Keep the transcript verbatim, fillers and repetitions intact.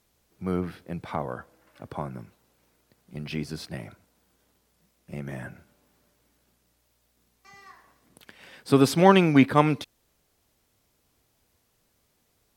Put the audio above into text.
move in power upon them. In Jesus' name, amen. So this morning we come to